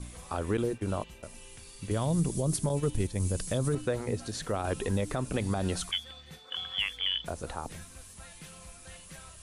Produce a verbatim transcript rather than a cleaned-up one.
I really do not know. Beyond once more repeating that everything is described in the accompanying manuscript as it happened.